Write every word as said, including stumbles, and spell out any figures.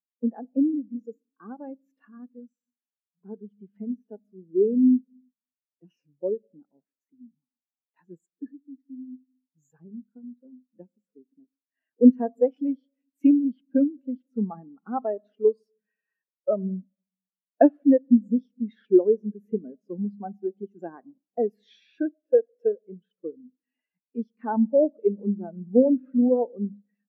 Und am Ende dieses Arbeitstages war durch die Fenster zu sehen, dass Wolken aufziehen, dass es irgendwie sein könnte, dass es regnet. Und tatsächlich ziemlich pünktlich zu meinem Arbeitsschluss ähm, öffneten sich die Schleusen des Himmels, so muss man es wirklich sagen. Es schüttete in Strömen. Ich kam hoch in unseren Wohnflur und